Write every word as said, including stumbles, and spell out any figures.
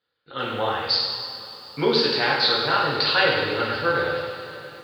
Unwise. Moose attacks are not entirely unheard of.